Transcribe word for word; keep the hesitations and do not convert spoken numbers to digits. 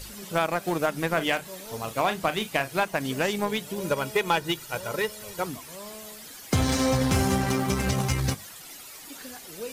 s'ha recordat més aviat com el que va impedir que Zlatan Ibrahimovic, un davanter màgic, aterrés al Camp Nou.